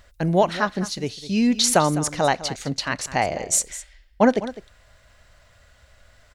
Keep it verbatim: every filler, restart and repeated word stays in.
And what happens to the huge sums collected from taxpayers? One of the